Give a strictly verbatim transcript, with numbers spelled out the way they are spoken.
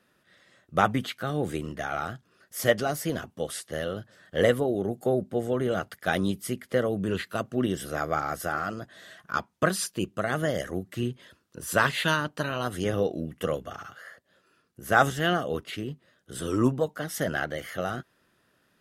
Babička ho vyndala, sedla si na postel, levou rukou povolila tkanici, kterou byl škapulíř zavázán, a prsty pravé ruky zašátrala v jeho útrobách. Zavřela oči, zhluboka se nadechla